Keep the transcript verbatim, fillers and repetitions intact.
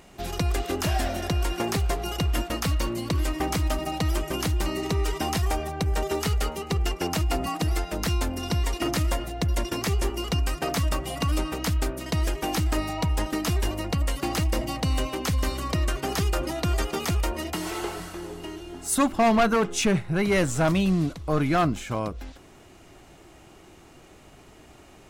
صبح آمد و چهره زمین عریان شد،